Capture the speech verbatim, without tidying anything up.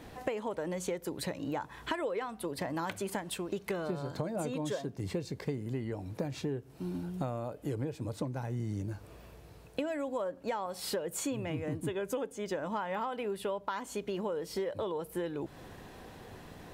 背后的那些组成一样。它如果用组成，然后计算出一个基准，就是同样的公式的确是可以利用，但是呃有没有什么重大意义呢？因为如果要舍弃美元这个做基准的话，然后例如说巴西币或者是俄罗斯卢。